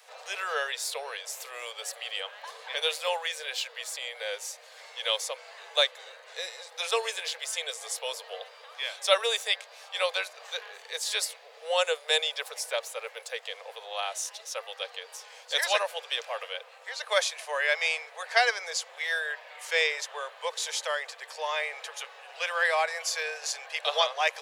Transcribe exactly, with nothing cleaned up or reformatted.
literary stories through this medium, and there's no reason it should be seen as, you know, some, like, it, there's no reason it should be seen as disposable. Yeah. So I really think, you know, there's, it's just one of many different steps that have been taken over the last several decades. So it's wonderful a, to be a part of it. Here's a question for you. I mean, we're kind of in this weird phase where books are starting to decline in terms of literary audiences, and people uh-huh. want like